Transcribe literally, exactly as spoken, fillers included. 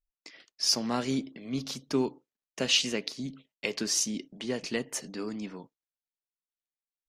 Son mari Mikito Tachizaki est aussi biathlète de haut niveau.